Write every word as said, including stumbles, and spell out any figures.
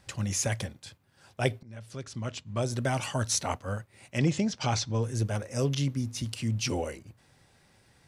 twenty-second. Like Netflix much buzzed about Heartstopper, Anything's Possible is about L G B T Q joy.